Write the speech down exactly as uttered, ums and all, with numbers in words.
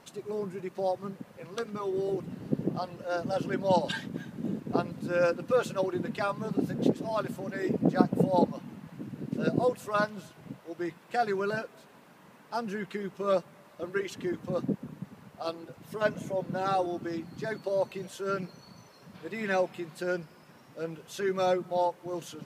Domestic Laundry Department in Lindmill Ward and uh, Leslie Moore. And uh, the person holding the camera that thinks it's highly funny, Jack Farmer. Uh, old friends will be Kelly Willett, Andrew Cooper and Reese Cooper. And friends from now will be Joe Parkinson, Nadine Elkington and Sumo Mark Wilson.